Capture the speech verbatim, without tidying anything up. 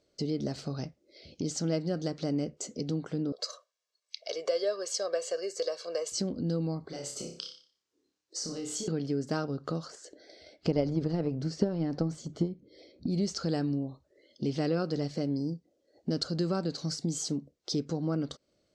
ateliers de la forêt. Ils sont l'avenir de la planète et donc le nôtre. Elle est d'ailleurs aussi ambassadrice de la fondation No More Plastic. Son récit, relié aux arbres corses, qu'elle a livré avec douceur et intensité, illustre l'amour, les valeurs de la famille, notre devoir de transmission, qui est pour moi notre